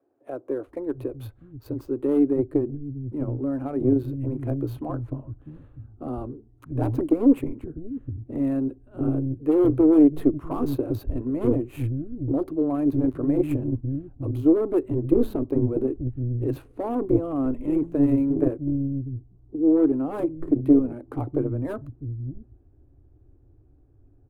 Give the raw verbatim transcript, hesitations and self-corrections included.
at their fingertips since the day they could, you know, learn how to use any type of smartphone. Um, that's a game changer. And uh, their ability to process and manage multiple lines of information, absorb it and do something with it is far beyond anything that Ward and I could do in a cockpit of an airplane.